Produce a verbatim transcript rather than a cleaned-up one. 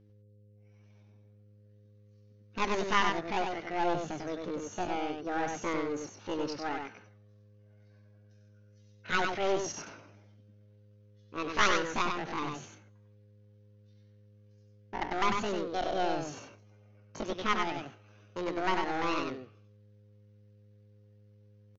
Heavenly Father, we pray for grace as we consider your Son's finished work. High priest and final sacrifice. What a blessing it is to be covered in the blood of the Lamb.